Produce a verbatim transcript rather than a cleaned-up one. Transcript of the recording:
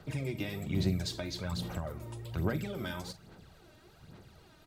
Again using the Space Mouse Pro. The regular mouse